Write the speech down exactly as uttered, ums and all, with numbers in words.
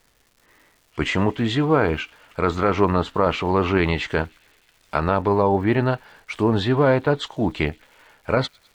«Почему ты зеваешь?» — раздраженно спрашивала Женечка. Она была уверена, что он зевает от скуки. Раз